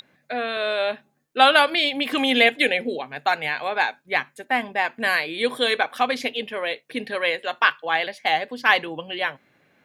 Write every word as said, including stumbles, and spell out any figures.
เออแล้วแล้วมีมีคือมีเล็บอยู่ในหัวไหมตอนเนี้ยว่าแบบอยากจะแต่งแบบไหนยูเคยแบบเข้าไปเช็ค Pinterest Pinterest แล้วปักไว้แล้วแชร์ให้ผู้ชายดูบ้างหรือยัง